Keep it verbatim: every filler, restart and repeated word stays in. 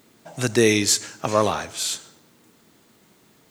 the days of our lives.